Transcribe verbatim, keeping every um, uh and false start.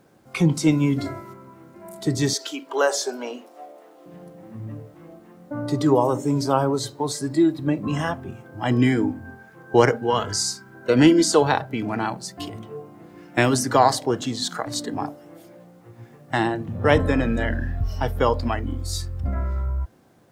continued to just keep blessing me to do all the things that I was supposed to do to make me happy. I knew what it was that made me so happy when I was a kid. And it was the gospel of Jesus Christ in my life. And right then and there, I fell to my knees.